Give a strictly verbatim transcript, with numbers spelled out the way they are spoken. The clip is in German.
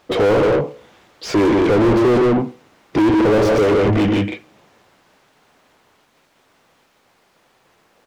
Tor, C. Fernsehturm, D. Palast der Republik.